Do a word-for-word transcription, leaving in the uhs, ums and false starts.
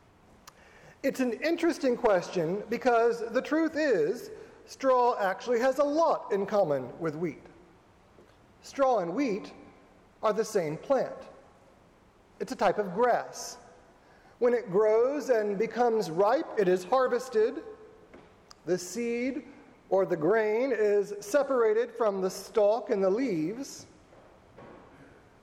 It's an interesting question because the truth is, straw actually has a lot in common with wheat. Straw and wheat are the same plant. It's a type of grass. When it grows and becomes ripe, it is harvested. The seed or the grain is separated from the stalk and the leaves.